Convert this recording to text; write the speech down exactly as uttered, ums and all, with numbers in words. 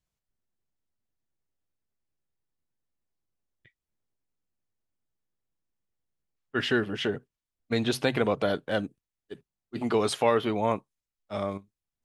For sure, for sure. I mean, just thinking about that, and it, we can go as far as we want. Um,